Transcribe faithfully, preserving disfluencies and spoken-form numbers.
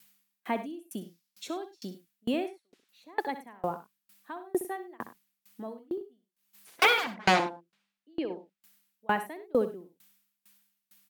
hadisi, coci, Yesu, shaƙatawa, hawan sallah, maulidi, iyo, wasan dodo.